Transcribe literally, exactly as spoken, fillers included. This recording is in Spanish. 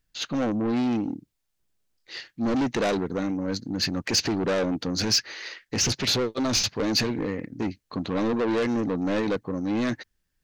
Es como muy, no literal, ¿verdad? No es, no- sino que es figurado. Entonces, estas personas pueden ser, eh, de- controlando el gobierno, los medios, la economía,